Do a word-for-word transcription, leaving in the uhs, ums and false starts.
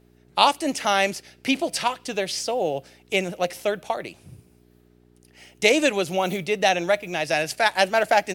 Oftentimes, people talk to their soul in like third party. David was one who did that and recognized that. As, fa- as a matter of fact, in